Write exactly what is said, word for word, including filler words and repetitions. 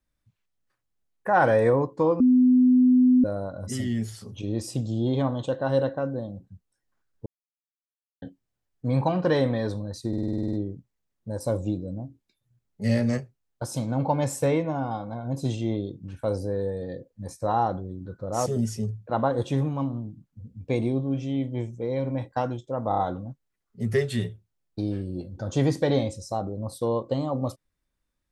Cara, eu tô, assim, Isso. de seguir realmente a carreira acadêmica. Me encontrei mesmo nesse, nessa vida, né? É, né? Assim, não comecei na, na- antes de, de fazer mestrado e doutorado, Sim, sim. trabalho, eu tive uma- um período de viver no mercado de trabalho, né? Entendi. E, então tive experiência, sabe? Eu não sou, tem algumas